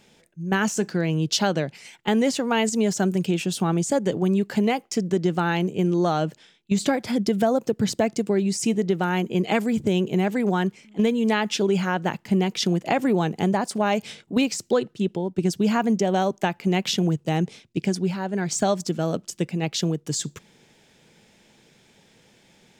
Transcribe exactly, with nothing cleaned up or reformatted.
massacring each other. And this reminds me of something Kesha Swami said, that when you connect to the divine in love, you start to develop the perspective where you see the divine in everything, in everyone, and then you naturally have that connection with everyone. And that's why we exploit people, because we haven't developed that connection with them, because we haven't ourselves developed the connection with the Supreme.